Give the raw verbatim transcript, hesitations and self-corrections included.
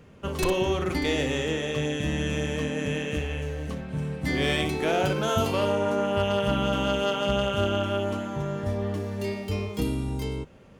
Porque en carnaval